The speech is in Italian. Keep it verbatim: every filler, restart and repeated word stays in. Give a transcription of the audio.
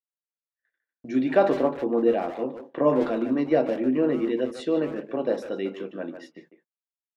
Giudicato troppo moderato, provoca l'immediata riunione di redazione per protesta dei giornalisti.